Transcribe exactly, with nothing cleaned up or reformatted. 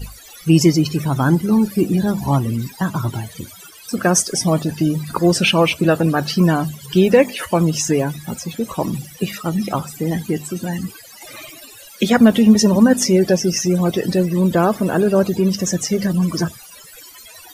wie sie sich die Verwandlung für ihre Rollen erarbeiten. Zu Gast ist heute die große Schauspielerin Martina Gedeck. Ich freue mich sehr. Herzlich willkommen. Ich freue mich auch sehr, hier zu sein. Ich habe natürlich ein bisschen rumerzählt, dass ich Sie heute interviewen darf. Und alle Leute, denen ich das erzählt habe, haben gesagt,